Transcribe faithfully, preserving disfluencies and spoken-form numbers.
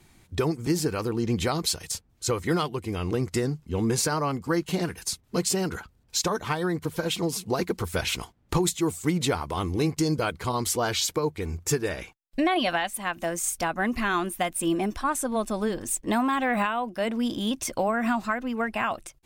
don't visit other leading job sites. So if you're not looking on LinkedIn, you'll miss out on great candidates like Sandra. Start hiring professionals like a professional. Post your free job on linkedin dot com slash spoken today. Many of us have those stubborn pounds that seem impossible to lose, no matter how good we eat or how hard we work out.